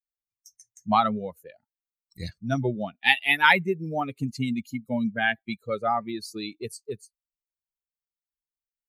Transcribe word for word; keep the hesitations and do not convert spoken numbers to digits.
Modern Warfare. Yeah. Number one. And, and I didn't want to continue to keep going back because obviously it's it's